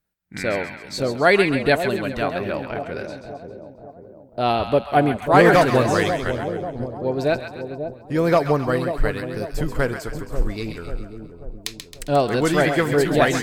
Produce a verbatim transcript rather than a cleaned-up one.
So, so writing definitely went down the hill after this. Uh, but I mean, prior to one writing credit. What was that? He only got one writing credit. The two credits are for creator. Oh, that's like, what do you right. give him two yes. writing